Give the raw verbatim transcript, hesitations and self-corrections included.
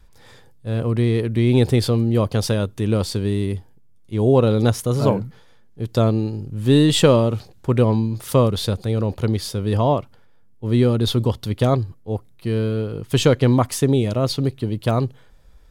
Eh, och det, det är ingenting som jag kan säga att det löser vi i år eller nästa säsong. Mm. Utan vi kör på de förutsättningar och de premisser vi har. Och vi gör det så gott vi kan. Och eh, försöker maximera så mycket vi kan.